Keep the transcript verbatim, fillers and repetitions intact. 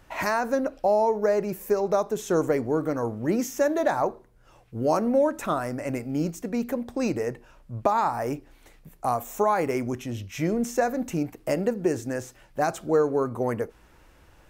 haven't already filled out the survey, we're going to resend it out one more time, and it needs to be completed by uh, Friday, which is June seventeenth, end of business. That's where we're going to